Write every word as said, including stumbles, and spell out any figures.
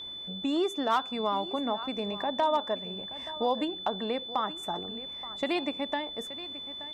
बीस लाख युवाओं को नौकरी देने का दावा कर रही है, वो भी अगले पाँच सालों में। चलिए दिखाते हैं इस